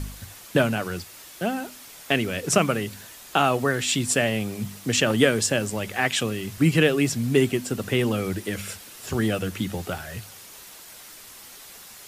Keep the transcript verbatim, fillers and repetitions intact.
No, not Rose. Uh, anyway, somebody uh, where she's saying, Michelle Yeoh says, like, actually, we could at least make it to the payload if three other people die.